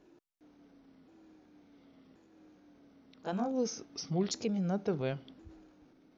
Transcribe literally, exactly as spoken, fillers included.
каналы с мультиками на тв